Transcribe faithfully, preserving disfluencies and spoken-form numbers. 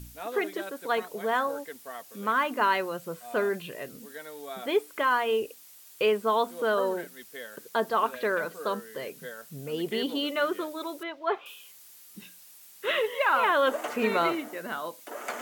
Princess is like, well, my guy was a surgeon. Uh, gonna, uh, this guy is also a, a doctor of something. Repair. Maybe he knows a little bit what. yeah, yeah, let's team up. Maybe he can help.